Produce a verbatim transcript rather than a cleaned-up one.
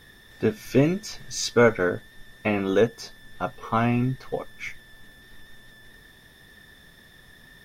The Vint sputtered and lit a pine torch.